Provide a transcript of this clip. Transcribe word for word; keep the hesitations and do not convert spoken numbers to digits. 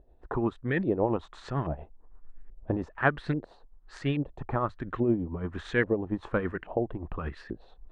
caused many an honest sigh, and his absence seemed to cast a gloom over several of his favourite halting places.